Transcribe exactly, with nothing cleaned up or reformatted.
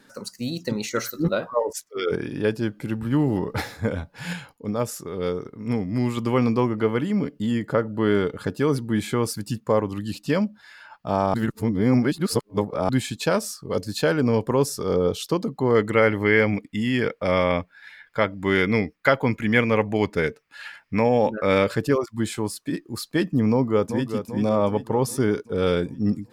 там, с кредитами, еще что-то, да? Пожалуйста, я тебя перебью. У нас, ну, мы уже довольно долго говорим, и как бы хотелось бы еще осветить пару других тем. А следующий час отвечали на вопрос, что такое Graal ви эм и как бы, ну, как он примерно работает. Но да. э, хотелось бы еще успе- успеть немного ответить, ответить на ответить, вопросы, э,